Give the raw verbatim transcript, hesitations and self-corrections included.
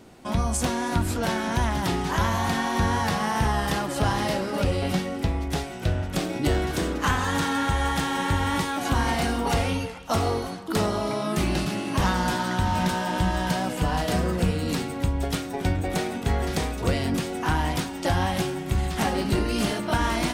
I'll fly, I'll fly away. No, I'll fly away. Oh, glory, I'll fly away. When I die, hallelujah, bye